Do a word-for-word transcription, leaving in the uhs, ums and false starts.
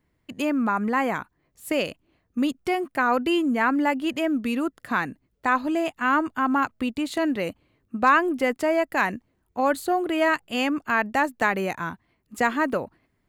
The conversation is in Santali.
ᱮᱢ ᱢᱟᱢᱞᱟᱭᱟ ᱥᱮ ᱢᱤᱫᱴᱟᱝ ᱠᱟᱹᱣᱰᱤ ᱧᱟᱢ ᱞᱟᱹᱜᱤᱫ ᱮᱢ ᱵᱤᱨᱩᱫ ᱠᱷᱟᱱ, ᱛᱟᱦᱞᱮ ᱟᱢ ᱟᱢᱟᱜ ᱯᱤᱴᱤᱥᱚᱱ ᱨᱮ ᱵᱟᱝ ᱡᱟᱪᱟᱭ ᱟᱠᱟᱱ ᱚᱨᱥᱚᱝ ᱨᱮᱭᱟᱜ ᱮᱢ ᱟᱨᱫᱟᱥ ᱫᱟᱲᱮᱭᱟᱜᱼᱟ, ᱡᱟᱦᱟᱸ ᱫᱚ